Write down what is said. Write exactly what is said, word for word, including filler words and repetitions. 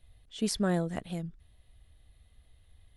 She smiled at him.